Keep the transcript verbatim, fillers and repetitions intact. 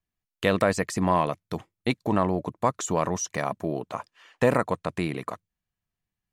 Keltaiseksi maalattu, ikkunaluukut paksua ruskeaa puuta, terrakottatiilikot.